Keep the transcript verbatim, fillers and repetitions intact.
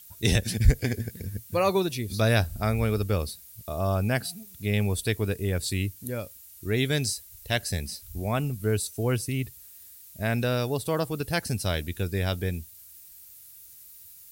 Yeah. But I'll go with the Chiefs. But yeah, I'm going with the Bills. Uh, next game, we'll stick with the A F C. Yeah. Ravens, Texans. One versus four seed. And uh, we'll start off with the Texans side because they have been